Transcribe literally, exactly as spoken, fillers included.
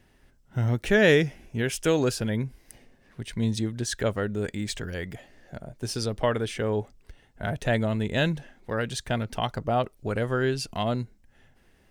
Okay, you're still listening, which means you've discovered the Easter egg. Uh, this is a part of the show, uh, tag on the end, where I just kind of talk about whatever is on